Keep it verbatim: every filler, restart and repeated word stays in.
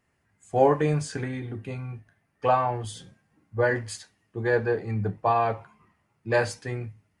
Fourteen silly-looking clowns waltzed together in the park, lasting